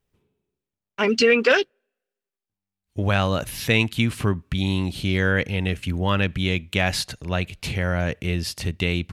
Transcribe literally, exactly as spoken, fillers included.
I'm doing good. Well, thank you for being here. And if you want to be a guest like Tara is today,